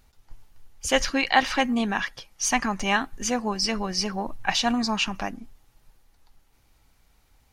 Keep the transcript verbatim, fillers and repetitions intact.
sept rue Alfred Neymarck, cinquante et un, zéro zéro zéro à Châlons-en-Champagne